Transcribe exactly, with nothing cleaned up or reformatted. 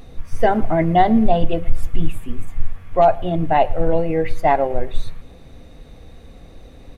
Some are non-native species brought in by earlier settlers.